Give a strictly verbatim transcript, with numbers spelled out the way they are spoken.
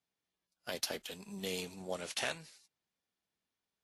I typed in name one of ten.